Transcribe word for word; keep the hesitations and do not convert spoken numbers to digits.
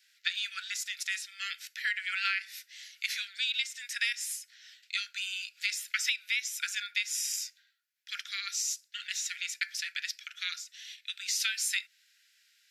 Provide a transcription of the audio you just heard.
that you are listening to this month, period of your life. If you're re-listening to this, it'll be this, I say this as in this podcast, not necessarily this episode, but this podcast, it'll be so sick.